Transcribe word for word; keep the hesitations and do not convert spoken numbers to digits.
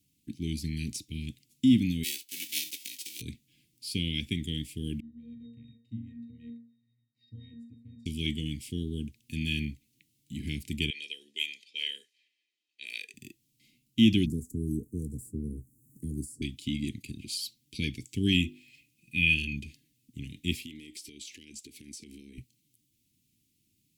losing that spot, even though he is pretty bad defensively. So I think going forward, you really have to make strides defensively going forward, and then you have to get another wing player, uh, either the three or the four. Obviously, Keegan can just play the three, and you know if he makes those strides defensively,